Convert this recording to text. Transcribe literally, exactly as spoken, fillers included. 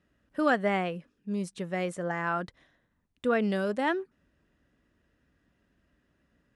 Who are they? Mused Gervaise aloud. Do I know them?